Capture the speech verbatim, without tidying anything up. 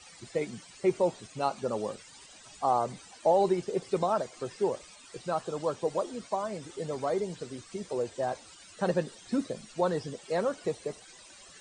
He's saying, hey, folks, it's not going to work. Um, all of these, it's demonic for sure. It's not going to work. But what you find in the writings of these people is that kind of an, two things. One is an anarchistic